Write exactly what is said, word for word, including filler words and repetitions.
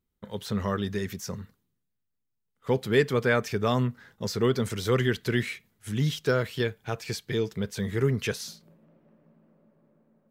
op zijn Harley Davidson. God weet wat hij had gedaan als er ooit een verzorger terug vliegtuigje had gespeeld met zijn groentjes.